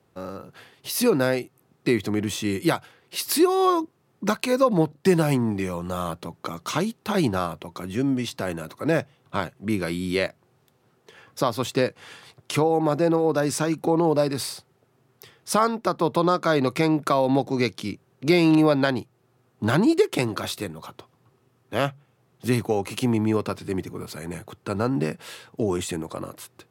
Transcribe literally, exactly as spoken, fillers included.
うん、必要ないっていう人もいるし、いや必要だけど持ってないんだよなとか、買いたいなとか、準備したいなとかね。はい、 B がいいえ。さあそして今日までのお題、最高のお題です。サンタとトナカイの喧嘩を目撃、原因は何何で喧嘩してんのかとね。ぜひこう聞き耳を立ててみてくださいね。くったなんで応援してんのかなっつって。